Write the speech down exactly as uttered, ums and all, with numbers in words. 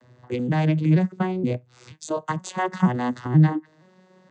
Indirectly रख पाएंगे। सो अच्छा खाना खाना